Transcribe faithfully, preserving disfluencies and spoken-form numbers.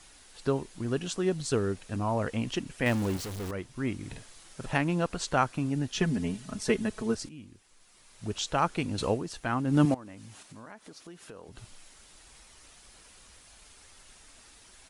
still religiously observed in all our ancient families of the right breed, of hanging up a stocking in the chimney on Saint Nicholas Eve, which stocking is always found in the morning, miraculously filled.